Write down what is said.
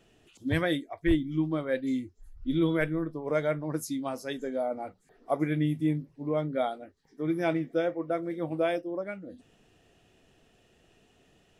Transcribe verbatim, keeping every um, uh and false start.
මේවයි අපේ ඉල්ලුම වැඩි ඉල්ලුම වැඩි වුණොත් තෝරා ගන්න ඕනේ සීමා සහිත ගානක් අපිට නීතියෙන් පුළුවන් ගාන. ඒතකොට ඉතින් අනිත් අය පොඩ්ඩක් මේකේ හොඳ අය තෝරා ගන්න වෙනවා.